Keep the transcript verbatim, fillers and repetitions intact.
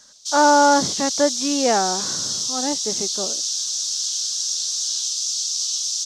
Uh, strategy ah. Oh, that's difficult.